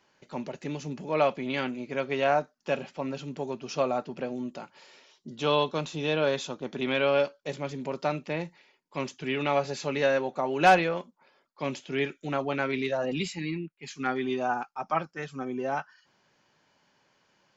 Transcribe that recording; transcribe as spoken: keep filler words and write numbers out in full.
compartimos un poco la opinión y creo que ya te respondes un poco tú sola a tu pregunta. Yo considero eso, que primero es más importante construir una base sólida de vocabulario, construir una buena habilidad de listening, que es una habilidad aparte, es una habilidad